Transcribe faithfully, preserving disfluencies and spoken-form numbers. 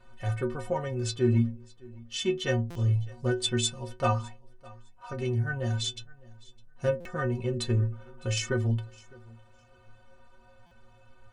After performing this duty, she gently lets herself die, hugging her nest and turning into a shriveled